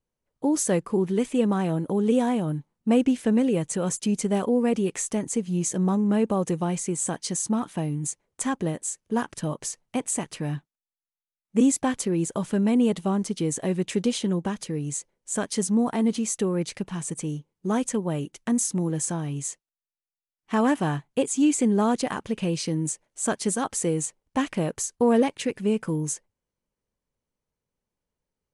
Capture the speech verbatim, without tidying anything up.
also called lithium-ion or Li-ion, may be familiar to us due to their already extensive use among mobile devices such as smartphones, tablets, laptops, et cetera. These batteries offer many advantages over traditional batteries, such as more energy storage capacity, lighter weight, and smaller size. However, its use in larger applications, such as U P Ss, backups, or electric vehicles,